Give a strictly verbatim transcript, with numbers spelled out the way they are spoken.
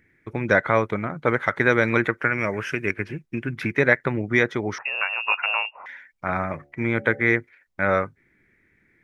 এরকম দেখা হতো না, তবে খাকিদা বেঙ্গল চ্যাপ্টার আমি অবশ্যই দেখেছি। কিন্তু জিতের একটা মুভি আছে ওষুধ। আহ তুমি ওটাকে